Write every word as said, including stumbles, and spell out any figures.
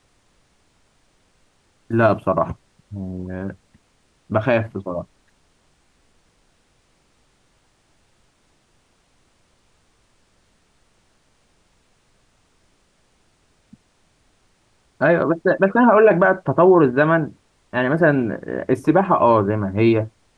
لا بصراحة. آه، بخاف بصراحة. ايوه، بس بس انا هقول لك بقى تطور الزمن. يعني مثلا السباحة اه زي ما هي،